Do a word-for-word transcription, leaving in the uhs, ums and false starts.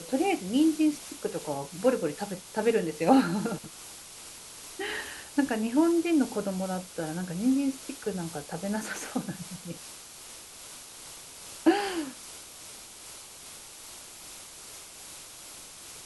とりあえず人参スティックとかはボリボリ食べ、食べるんですよ。なんか日本人の子供だったらなんか人参スティックなんか食べなさそうなのに。